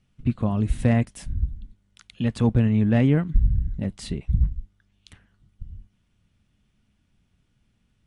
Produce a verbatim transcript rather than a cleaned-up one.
typical effect. Let's open a new layer. Let's see.